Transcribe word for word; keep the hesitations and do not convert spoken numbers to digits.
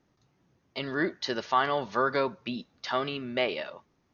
En route to the final Virgo beat Tony Mayo.